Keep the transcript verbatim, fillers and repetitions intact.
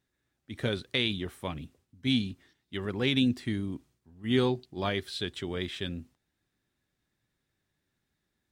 because A, you're funny. B, you're relating to real life situation.